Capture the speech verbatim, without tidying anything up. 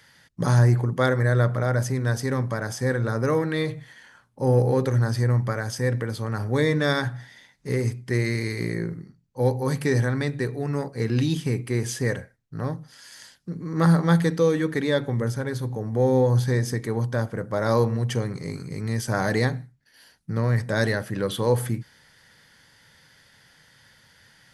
Vas a disculpar, mira la palabra así, nacieron para ser ladrones, o otros nacieron para ser personas buenas, este, o, o es que realmente uno elige qué ser, ¿no? Más, más que todo yo quería conversar eso con vos, sé, sé que vos estás preparado mucho en, en- en esa área, ¿no? Esta área filosófica.